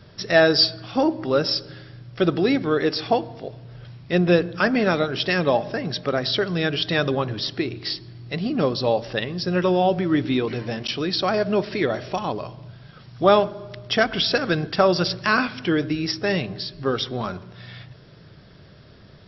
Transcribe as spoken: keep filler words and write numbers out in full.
As hopeless, for the believer, it's hopeful. In that I may not understand all things, but I certainly understand the one who speaks. And he knows all things, and it'll all be revealed eventually, so I have no fear, I follow. Well, chapter seven tells us after these things, verse one.